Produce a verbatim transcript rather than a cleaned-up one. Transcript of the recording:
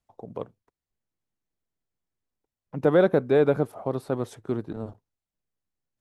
احكم برضه. انت بالك قد ايه داخل في حوار السايبر سيكيورتي ده؟